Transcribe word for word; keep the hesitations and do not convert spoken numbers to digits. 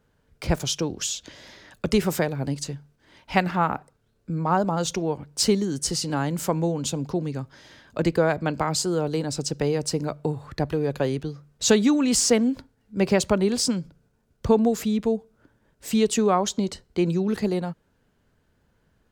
kan forstås. Og det forfalder han ikke til. Han har meget, meget stor tillid til sin egen formåen som komiker. Og det gør, at man bare sidder og læner sig tilbage og tænker, åh, der blev jeg grebet. Så Julie Zen med Kasper Nielsen på Mofibo. fireogtyve afsnit. Det er en julekalender.